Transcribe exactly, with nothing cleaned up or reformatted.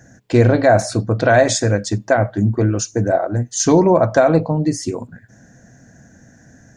che il ragazzo potrà essere accettato in quell'ospedale solo a tale condizione.